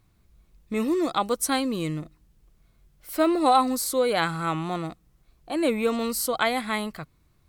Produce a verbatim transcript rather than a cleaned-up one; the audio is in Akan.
Mihunu abotan mmienu. Fam hɔ ahosuo yɛ ahahammono, ɛnna wiem nso ayɛ hann kakra.